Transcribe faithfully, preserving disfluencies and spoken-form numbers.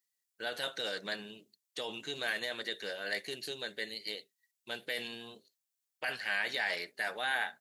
แล้วถ้าเกิดมันจมขึ้นมาเนี่ยมันจะเกิดอะไรขึ้นซึ่งมันเป็นเหตุมันเป็นปัญหาใหญ่แต่ว่า